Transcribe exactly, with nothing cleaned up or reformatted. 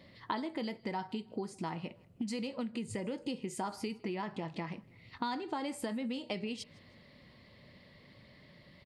अलग अलग तरह के कोर्स लाए हैं जिन्हें उनकी जरूरत के हिसाब से तैयार किया गया है। आने वाले समय में एविएशन